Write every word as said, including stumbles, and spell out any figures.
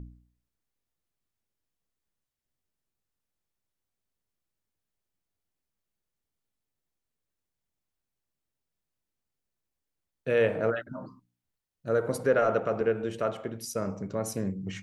É, ela é, ela é considerada padroeira do Estado do Espírito Santo. Então, assim, os